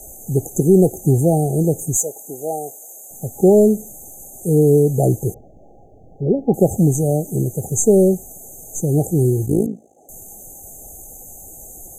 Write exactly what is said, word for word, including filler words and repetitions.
דוקטרינה כתובה, אין לה תפיסה כתובה, הכל אה, בעל פה. זה לא כל כך מוזר אם אתה חושב שאנחנו יודעים.